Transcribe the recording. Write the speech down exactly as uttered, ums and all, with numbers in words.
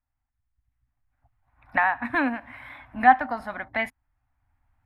Ah, gato con sobrepeso.